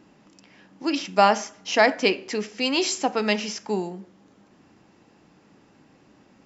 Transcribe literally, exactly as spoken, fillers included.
which bus should I take to Finnish Supplementary School